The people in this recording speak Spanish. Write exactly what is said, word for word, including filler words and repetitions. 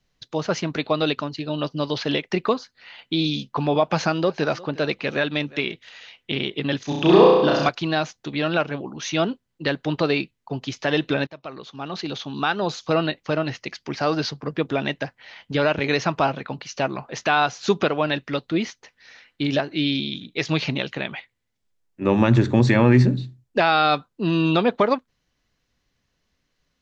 esposa siempre y cuando le consiga unos nodos eléctricos y como va pasando te das cuenta de que realmente eh, en el futuro las máquinas tuvieron la revolución de al punto de conquistar el planeta para los humanos y los humanos fueron, fueron este, expulsados de su propio planeta y ahora regresan para reconquistarlo. Está súper bueno el plot twist y, la, y es muy genial, créeme. No manches, ¿cómo se llama, dices? Ah, mm, no me acuerdo,